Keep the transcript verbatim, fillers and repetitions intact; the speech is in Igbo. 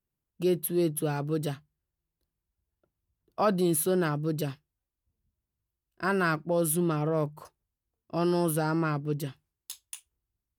Gateway to Abuja. Ọ dị nso na Abuja. A na-akpọ Zuma Rock ọnụ ụzọ ámá Abuja.